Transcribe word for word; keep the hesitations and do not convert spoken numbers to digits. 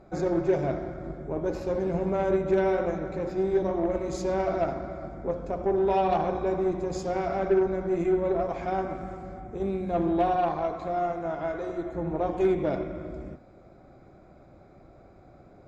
زوجها وبث منهما رجالا كثيرا ونساء واتقوا الله الذي تساءلون به والأرحام إن الله كان عليكم رقيبا.